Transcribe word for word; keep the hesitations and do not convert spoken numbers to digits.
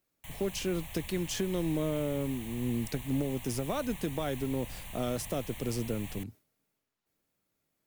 Хоче таким чином, так би мовити, завадити Байдену стати президентом?